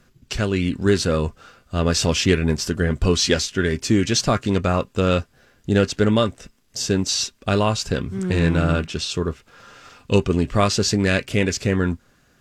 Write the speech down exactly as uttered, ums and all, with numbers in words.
Kelly Rizzo. Um, I saw she had an Instagram post yesterday, too, just talking about the, you know, it's been a month since I lost him, mm. and uh, just sort of openly processing that. Candace Cameron